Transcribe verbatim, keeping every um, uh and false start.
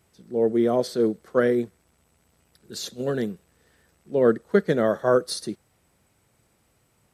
Lord, we also pray this morning, Lord, quicken our hearts to